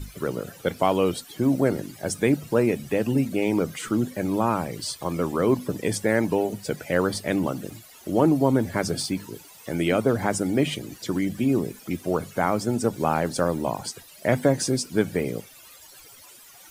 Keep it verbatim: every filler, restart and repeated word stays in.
thriller that follows two women as they play a deadly game of truth and lies on the road from Istanbul to Paris and London. One woman has a secret, and the other has a mission to reveal it before thousands of lives are lost. F X's The Veil.